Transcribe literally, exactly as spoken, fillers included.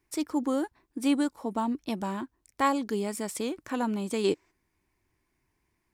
गासैखौबो जेबो खबाम एबा ताल गैयाजासे खालामनाय जायो।